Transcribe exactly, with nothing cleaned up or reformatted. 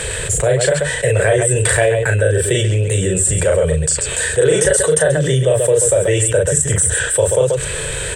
structure and rising crime under the failing A N C government. The latest quarterly Labour Force Survey statistics for fourth